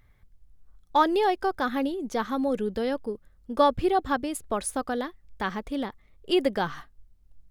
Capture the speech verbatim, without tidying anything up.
ଅନ୍ୟ ଏକ କାହାଣୀ ଯାହା ମୋ ହୃଦୟକୁ ଗଭୀର ଭାବେ ସ୍ପର୍ଶ କଲା ତାହା ଥିଲା 'ଈଦ୍‌ଗାହ୍' ।